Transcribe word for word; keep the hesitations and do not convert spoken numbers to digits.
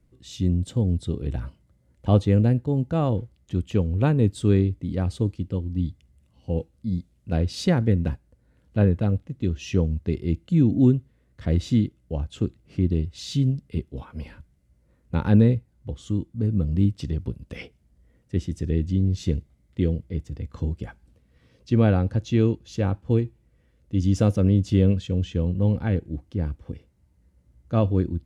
新创造的人。头前咱讲到，就将咱的罪伫耶稣基督里，互伊来赦免咱，咱会当得到上帝的救恩，开始活出迄个新的活命。那安尼，牧师要问你一个问题，这是一个人生中的一个考验。即摆人较少写批，伫二三十年前常常拢爱有寄批。教会有